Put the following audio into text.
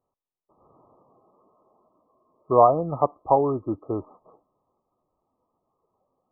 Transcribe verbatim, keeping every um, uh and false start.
Ryan hat Paul geküsst.